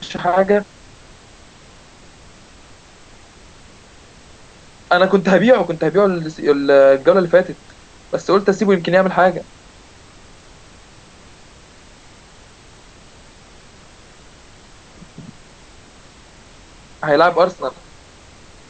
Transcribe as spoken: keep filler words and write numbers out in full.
حاجه انا كنت هبيعه كنت هبيعه الس- الجوله اللي فاتت، بس قلت اسيبه يمكن يعمل حاجه. هيلعب ارسنال.